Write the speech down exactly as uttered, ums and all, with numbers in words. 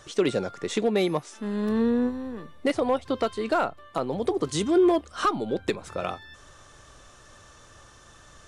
一人じゃなくてよん、ごめいいます。うーん。で、その人たちが、あの、もともと自分の班も持ってますから、